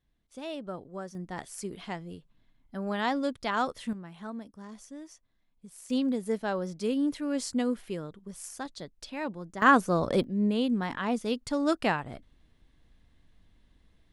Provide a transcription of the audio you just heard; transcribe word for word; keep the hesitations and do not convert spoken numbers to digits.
Say, but wasn't that suit heavy? And when I looked out through my helmet glasses, it seemed as if I was digging through a snowfield with such a terrible dazzle it made my eyes ache to look at it.